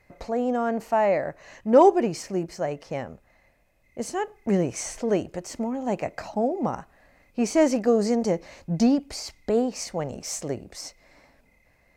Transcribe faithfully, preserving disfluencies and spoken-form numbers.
plane on fire. Nobody sleeps like him. It's not really sleep. It's more like a coma. He says he goes into deep space when he sleeps.